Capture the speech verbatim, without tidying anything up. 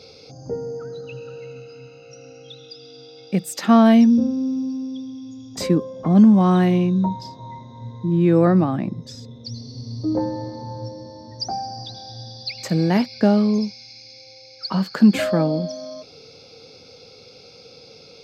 It's time to unwind your mind, to let go of control.